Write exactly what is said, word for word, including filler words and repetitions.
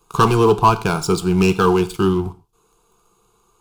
crummy little podcast as we make our way through